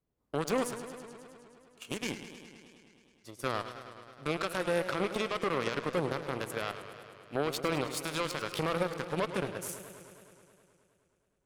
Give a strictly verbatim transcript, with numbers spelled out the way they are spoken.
お嬢さん、キビ。実は文化祭で紙切りバトルをやることになったんですが、もう一人の出場者が決まらなくて困ってるんです。